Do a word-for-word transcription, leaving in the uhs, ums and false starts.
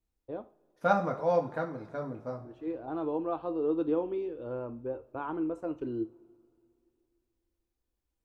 ايوه. فاهمك، اه مكمل كمل فاهم. ماشي، انا بقوم رايح احضر الرياضي اليومي، آه، ب- بعمل مثلا في